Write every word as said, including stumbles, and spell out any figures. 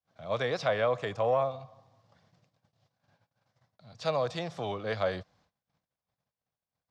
我哋一齊有個祈禱啊！親愛天父，你係